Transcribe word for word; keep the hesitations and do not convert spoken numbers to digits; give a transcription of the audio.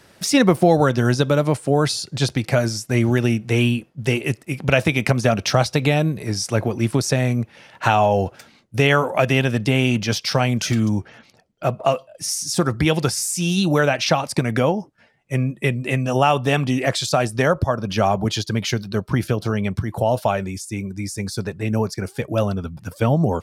I've seen it before where there is a bit of a force just because they really, they, they, it, it, but I think it comes down to trust again, is like what Leaf was saying, how they're at the end of the day just trying to uh, uh, sort of be able to see where that shot's going to go and, and, and allow them to exercise their part of the job, which is to make sure that they're pre-filtering and pre-qualifying these things, these things so that they know it's going to fit well into the, the film or